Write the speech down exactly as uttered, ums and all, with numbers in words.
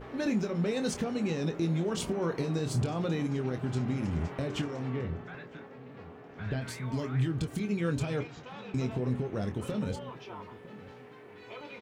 Admitting that a man is coming in in your sport and that's dominating your records and beating you at your own game. That's like you're defeating your entire a quote-unquote radical feminist.